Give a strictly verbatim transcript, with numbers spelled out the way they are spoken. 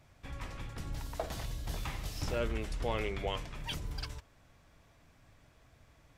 seven twenty-one.